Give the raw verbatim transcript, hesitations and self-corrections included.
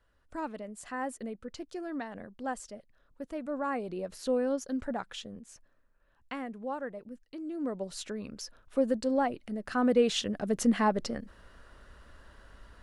Providence has in a particular manner blessed it with a variety of soils and productions, and watered it with innumerable streams for the delight and accommodation of its inhabitants.